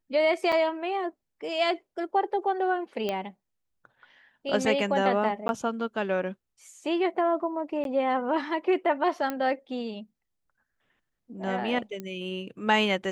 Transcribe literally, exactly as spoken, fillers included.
Yo decía, Dios mío, que el el cuarto cuándo va a enfriar. Y O me sea que di cuenta andabas tarde. pasando calor. Sí, yo estaba como que ya va, ¿qué está pasando aquí? No, mira, Ay, tení, imagínate,